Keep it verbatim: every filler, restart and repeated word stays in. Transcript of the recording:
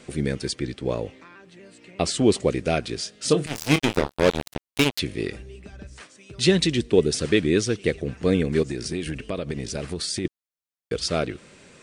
movimento espiritual. As suas qualidades são visíveis a olhos de quem te vê. Diante de toda essa beleza que acompanha o meu desejo de parabenizar você pelo aniversário,